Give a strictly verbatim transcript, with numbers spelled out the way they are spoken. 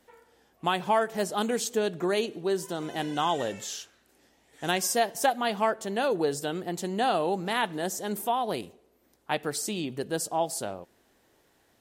My heart has understood great wisdom and knowledge, and I set, set my heart to know wisdom and to know madness and folly. I perceived this also.